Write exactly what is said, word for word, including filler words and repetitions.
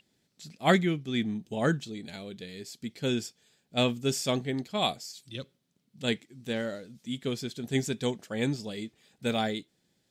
arguably largely nowadays because of the sunken costs. Yep. Like, there are the ecosystem, things that don't translate that I